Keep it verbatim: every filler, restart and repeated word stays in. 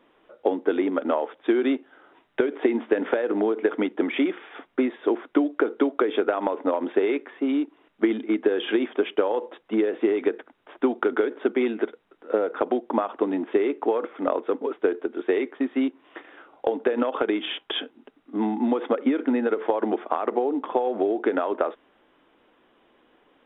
und der Limmat nach auf Zürich. Dort sind sie dann vermutlich mit dem Schiff bis auf Tugga. Tugga war ja damals noch am See gewesen, weil in der Schrift steht, die, sie hätten zu Tugga Götzenbilder äh, kaputt gemacht und in den See geworfen, also muss dort der See gewesen sein. Und dann nachher ist, muss man irgendeiner Form auf Arbon kommen, wo genau das